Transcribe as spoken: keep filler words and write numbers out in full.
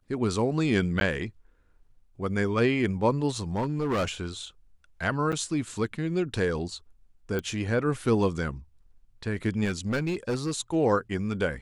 It was only in May, when they lay in bundles among the rushes, amorously flicking their tails, that she had her fill of them, taking as many as a score in the day.